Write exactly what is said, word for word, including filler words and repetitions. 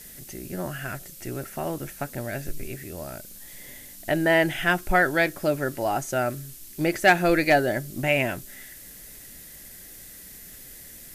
Dude, you don't have to do it. Follow the fucking recipe if you want. And then half part red clover blossom. Mix that hoe together. Bam.